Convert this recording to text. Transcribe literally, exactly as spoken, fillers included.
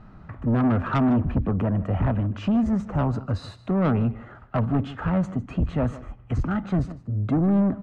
number of how many people get into heaven. Jesus tells a story of which tries to teach us it's not just doing